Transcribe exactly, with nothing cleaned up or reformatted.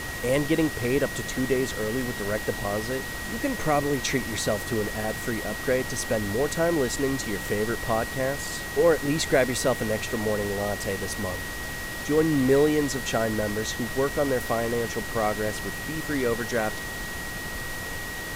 and getting paid up to two days early with direct deposit, you can probably treat yourself to an ad-free upgrade to spend more time listening to your favorite podcasts, or at least grab yourself an extra morning latte this month. Join millions of Chime members who work on their financial progress with fee-free overdraft